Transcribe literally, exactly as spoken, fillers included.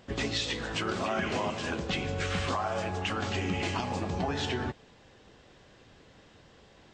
Tastier turkey. I want a deep fried turkey. I want a moister.